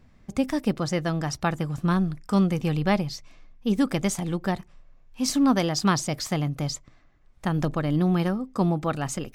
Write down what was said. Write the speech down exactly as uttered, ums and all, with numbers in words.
La biblioteca que posee don Gaspar de Guzmán, conde de Olivares y duque de Sanlúcar, es una de las más excelentes, tanto por el número como por la selección.